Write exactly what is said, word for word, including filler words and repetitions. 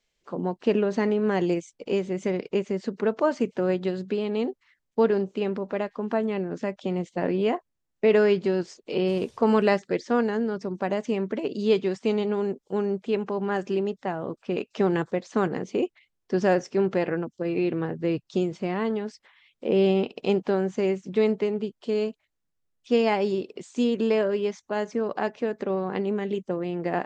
Como que los animales, ese es, el- ese es su propósito. Ellos vienen por un tiempo para acompañarnos aquí en esta vida, pero ellos, eh, como las personas, no son para siempre y ellos tienen un, un tiempo más limitado que, que una persona, ¿sí? Tú sabes que un perro no puede vivir más de quince años. Eh, entonces, yo entendí que que ahí sí le doy espacio a que otro animalito venga